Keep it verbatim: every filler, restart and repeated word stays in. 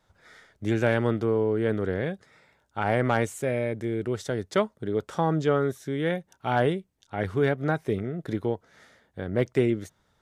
닐 다이아몬드의 노래 I am I sad로 시작했죠. 그리고 톰 존스의 I, I who have nothing, 그리고 맥 데이비스